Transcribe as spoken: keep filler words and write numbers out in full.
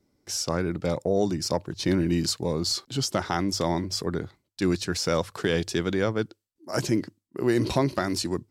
excited about all these opportunities was just the hands-on sort of do-it-yourself creativity of it. I think in punk bands you would